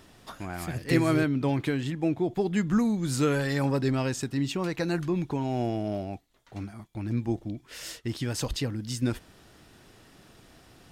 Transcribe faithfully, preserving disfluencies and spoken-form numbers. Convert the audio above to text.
Ouais, ouais. Et moi-même, donc Gilles Boncourt pour du blues. Et on va démarrer cette émission avec un album qu'on, qu'on, a, qu'on aime beaucoup et qui va sortir le dix-neuf